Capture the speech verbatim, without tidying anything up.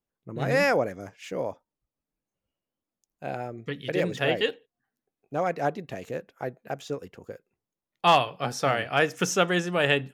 And I'm mm-hmm. like, yeah, whatever, sure. Um, but you but didn't yeah, it take great. it? No, I, I did take it. I absolutely took it. Oh, oh sorry. I for some reason in my head,